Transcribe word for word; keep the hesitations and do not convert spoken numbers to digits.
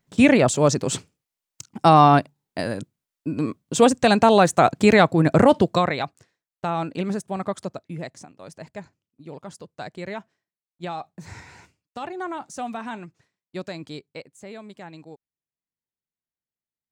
kirjasuositus. Uh, suosittelen tällaista kirjaa kuin Rotukarja. Tämä on ilmeisesti vuonna kaksituhattayhdeksäntoista ehkä julkaistu tämä kirja. Ja tarinana se on vähän jotenkin, että se ei ole mikään niinku